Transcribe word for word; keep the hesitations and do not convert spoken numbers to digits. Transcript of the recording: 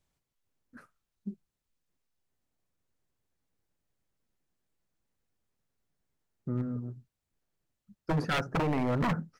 हम्म, तुम शास्त्री नहीं हो ना?